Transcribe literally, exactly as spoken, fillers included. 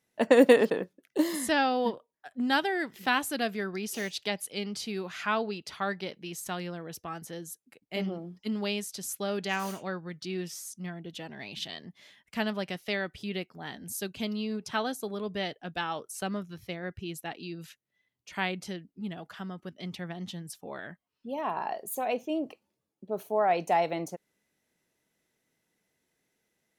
So another facet of your research gets into how we target these cellular responses in, mm-hmm. in ways to slow down or reduce neurodegeneration, kind of like a therapeutic lens. So can you tell us a little bit about some of the therapies that you've tried to, you know, come up with interventions for? Yeah. So I think before I dive into